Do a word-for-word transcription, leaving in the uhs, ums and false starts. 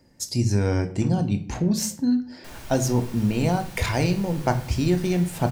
diese Dinger, die pusten, also mehr Keime und Bakterien verteilen